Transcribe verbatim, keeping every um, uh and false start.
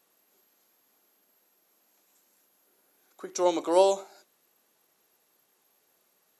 Quick draw McGraw.